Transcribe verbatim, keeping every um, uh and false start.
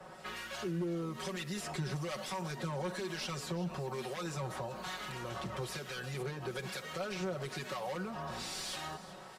Le premier disque que je veux apprendre est un recueil de chansons pour le droit des enfants. Donc, il possède un livret de vingt-quatre pages avec les paroles.